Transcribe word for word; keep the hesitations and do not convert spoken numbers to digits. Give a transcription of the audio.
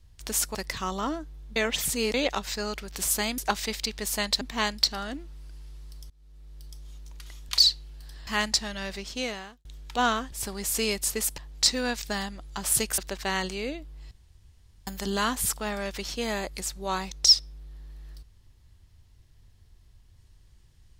the square color. Here three are filled with the same are fifty percent Pantone. Pantone over here, but so we see it's this two of them are six of the value, and the last square over here is white.